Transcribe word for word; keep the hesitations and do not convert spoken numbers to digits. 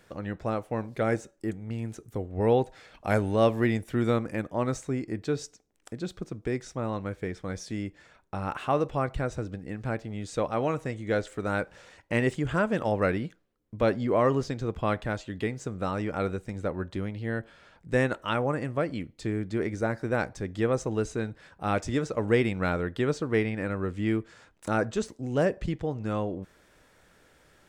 on your platform. Guys, it means the world. I love reading through them, and honestly, it just it just puts a big smile on my face when I see uh, how the podcast has been impacting you. So I want to thank you guys for that. And if you haven't already, but you are listening to the podcast, you're getting some value out of the things that we're doing here, then I want to invite you to do exactly that, to give us a listen, uh, to give us a rating rather, give us a rating and a review. Uh, just let people know